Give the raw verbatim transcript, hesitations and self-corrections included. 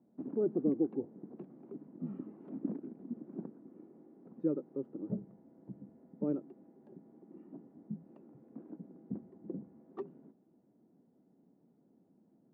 Laittakaa koko. Sieltä tosta noin. Paina.